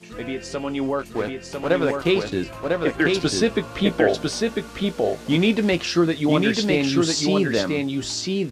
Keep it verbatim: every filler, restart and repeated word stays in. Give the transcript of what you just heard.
Maybe it's someone you work with. Maybe it's someone whatever you work the case with. is, whatever if the case specific is, people, if specific people, you need to make sure that you, you understand. Need to make sure you that you understand. Them. You see.